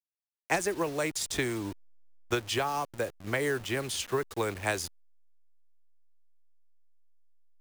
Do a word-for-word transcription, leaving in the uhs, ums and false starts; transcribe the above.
as it relates to the job that Mayor Jim Strickland has